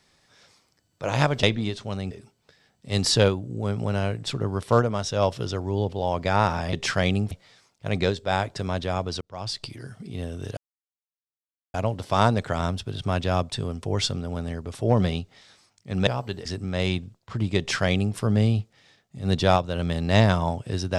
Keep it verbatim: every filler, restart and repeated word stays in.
But I have a job. Maybe it's one thing to do. And so when, when I sort of refer to myself as a rule of law guy, training kind of goes back to my job as a prosecutor, you know, that I don't define the crimes, but it's my job to enforce them when they're before me. And my job is it made pretty good training for me in the job that I'm in now is that